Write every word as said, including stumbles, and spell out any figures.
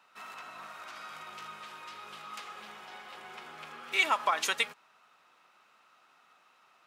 Ih, rapaz, a gente vai ter que...